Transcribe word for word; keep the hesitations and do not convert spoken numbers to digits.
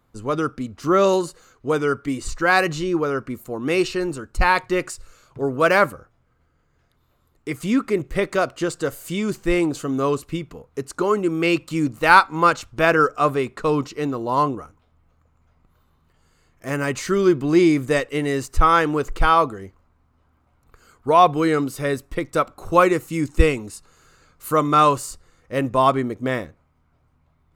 whether it be drills, whether it be strategy, whether it be formations or tactics or whatever. If you can pick up just a few things from those people, it's going to make you that much better of a coach in the long run. And I truly believe that in his time with Calgary, Rob Williams has picked up quite a few things from Mouse and Bobby McMahon.